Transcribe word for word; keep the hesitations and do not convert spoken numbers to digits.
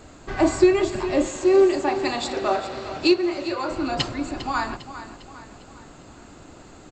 As soon as, as soon as I finished a book, even if it was the most recent one,